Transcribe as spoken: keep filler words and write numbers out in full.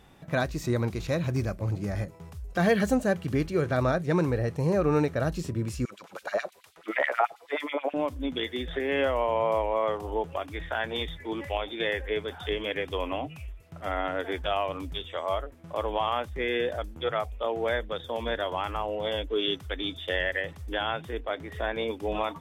कराची से यमन के शहर हदीदा पहुंच गया है। ताहिर हसन साहब की बेटी और दामाद यमन में रहते हैं और उन्होंने कराची से बीबीसी उर्दू को बताया, मैं रास्ते में हूँ अपनी बेटी से और वो पाकिस्तानी स्कूल पहुंच गए थे बच्चे मेरे दोनों, रिदा और उनके शौहर, और वहाँ से अब जो राब्ता हुआ है बसों में रवाना हुए हैं। कोई एक करीब शहर है जहाँ से पाकिस्तानी हुकूमत